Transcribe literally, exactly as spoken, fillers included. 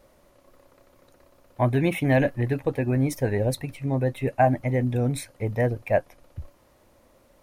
En demi-finale, les deux protagonistes avaient respectivement battu Ann Ellen Jones et Deidre Catt.